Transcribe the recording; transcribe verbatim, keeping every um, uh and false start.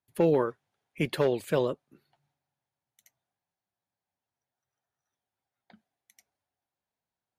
“Four,” he told Philip.